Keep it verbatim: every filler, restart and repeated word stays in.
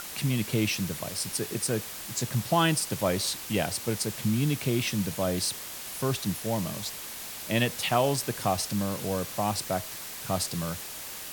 communication device. It's a, it's a, it's a compliance device, yes, but it's a communication device first and foremost. And it tells the customer or a prospect customer